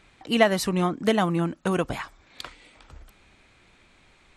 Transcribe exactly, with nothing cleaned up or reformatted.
y la desunión de la Unión Europea.